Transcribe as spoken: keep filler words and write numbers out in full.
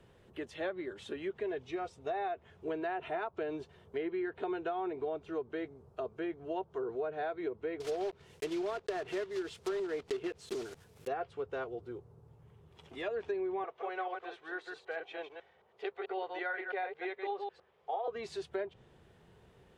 gets heavier. So you can adjust that when that happens. Maybe you're coming down and going through a big a big whoop or what have you, a big hole, and you want that heavier spring rate to hit sooner. That's what that will do. The other thing we want to point out with this rear suspension, typical of the Arctic Cat vehicles, all these suspension